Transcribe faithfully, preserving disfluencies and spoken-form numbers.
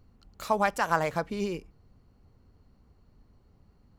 เขาวัดจากอะไรครับพี่